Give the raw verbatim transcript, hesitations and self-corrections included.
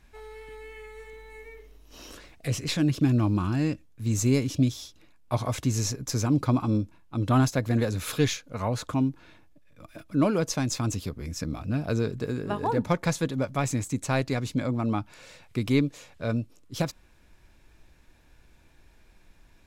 Es ist schon nicht mehr normal, wie sehr ich mich auch auf dieses Zusammenkommen am, am Donnerstag, wenn wir also frisch rauskommen, neun Uhr zweiundzwanzig übrigens immer. Ne? Also Warum? Der Podcast wird, über, weiß nicht, ist die Zeit, die habe ich mir irgendwann mal gegeben. Ähm, ich habe